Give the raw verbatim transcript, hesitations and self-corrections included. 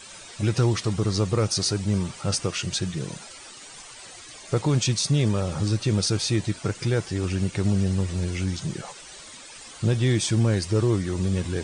для того, чтобы разобраться с одним оставшимся делом. Покончить с ним, а затем и со всей этой проклятой, уже никому не нужной жизнью. Надеюсь, ума и здоровья у меня для